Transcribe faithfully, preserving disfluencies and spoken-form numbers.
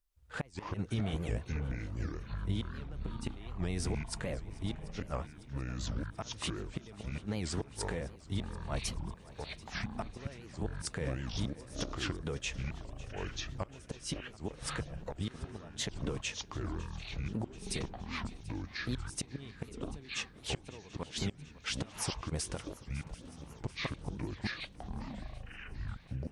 Хозяин имения. Елена Наизводская. Жена. Наизводская. Мать. Наизводская. Старшая дочь. Анастасия Наизводская. Младшая дочь. Гости. Евстигней Христович. Штатс-мистер.